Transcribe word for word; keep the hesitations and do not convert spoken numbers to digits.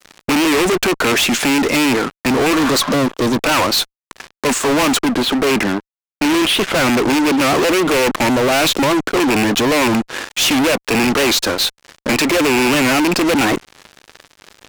When we overtook her, she feigned anger and ordered us both to the palace. But for once we disobeyed her. And when she found that we would not let her go upon the last long pilgrimage alone, she wept and embraced us, and together we went out into the night.